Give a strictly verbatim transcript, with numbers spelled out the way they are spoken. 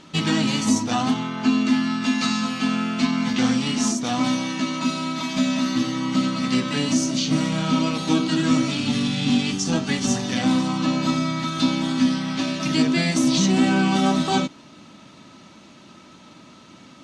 Kdo jisto, kdo jisto, kdybys žil po druhý, co bys chtěl, kdybys žil po